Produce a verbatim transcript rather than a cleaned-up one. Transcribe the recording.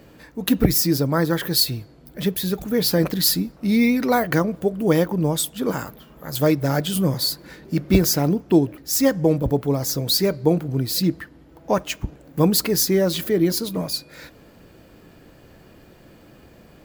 O que precisa mais, eu acho que assim, a gente precisa conversar entre si e largar um pouco do ego nosso de lado, as vaidades nossas, e pensar no todo. Se é bom para a população, se é bom para o município, ótimo. Vamos esquecer as diferenças nossas.